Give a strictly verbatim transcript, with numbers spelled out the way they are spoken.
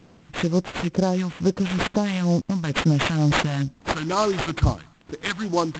Przywódcy krajów wykorzystają obecne szanse. So now is the time for everyone to